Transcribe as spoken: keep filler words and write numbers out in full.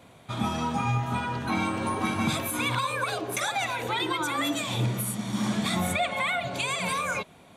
That's it. All right, done, everybody. We're doing it. That's it. Very good.